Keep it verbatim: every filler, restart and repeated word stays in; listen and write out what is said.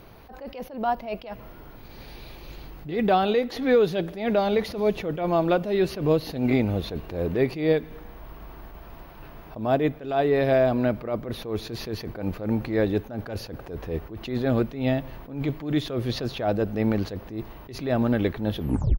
आपका क्या असल बात है क्या? जी डॉन लीक्स भी हो सकती हैं। डॉन लीक्स तो बहुत छोटा मामला था, ये उससे बहुत संगीन हो सकता है। देखिए हमारी इत्तला ये है, हमने प्रॉपर सोर्सेज से इसे कन्फर्म किया जितना कर सकते थे। कुछ चीज़ें होती हैं उनकी पूरी सौ फीसद शहादत नहीं मिल सकती, इसलिए हम उन्हें लिखने से